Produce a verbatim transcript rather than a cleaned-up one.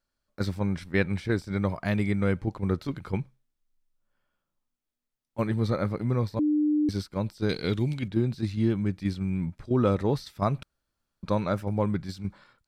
Also von Schwert und Schild sind ja noch einige neue Pokémon dazugekommen. Und ich muss halt einfach immer noch sagen, dieses ganze Rumgedönse hier mit diesem Polaros fand und dann einfach mal mit diesem